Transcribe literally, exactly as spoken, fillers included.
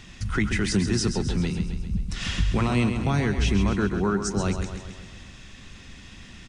creatures invisible to me. When I inquired, she muttered words like,